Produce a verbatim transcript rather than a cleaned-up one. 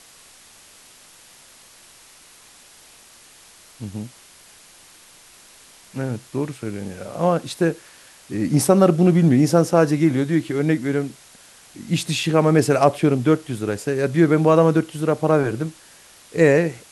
Hı hı. Evet, doğru söylüyorsun ya. Ama işte e, insanlar bunu bilmiyor. İnsan sadece geliyor diyor ki, örnek veriyorum, iç dış yıkama mesela atıyorum dört yüz liraysa, ya diyor ben bu adama dört yüz lira para verdim. E